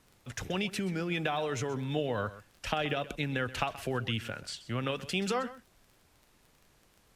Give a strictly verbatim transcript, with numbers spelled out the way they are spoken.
of twenty-two million dollars or more tied up in their top four defense. You want to know what the teams are?